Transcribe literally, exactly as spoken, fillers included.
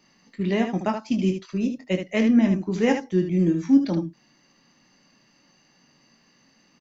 L'aire en partie détruite est elle-même couverte d'une voûte en